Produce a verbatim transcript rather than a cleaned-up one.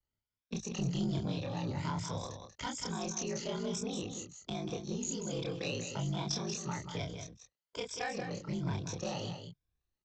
It's a convenient way to run your household, customized to your family's needs, and the easy way to raise financially smart kids. Get started with Greenlight today.